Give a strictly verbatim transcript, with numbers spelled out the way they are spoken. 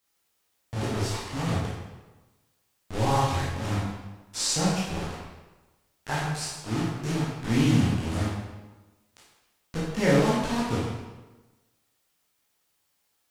walk such absolutely green. But there on top of it,